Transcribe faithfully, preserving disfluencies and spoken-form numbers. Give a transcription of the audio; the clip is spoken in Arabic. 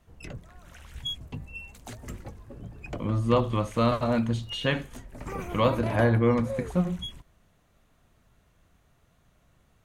بالظبط. بس أنا انت شايف في الوقت الحالي بيراميدز تكسب.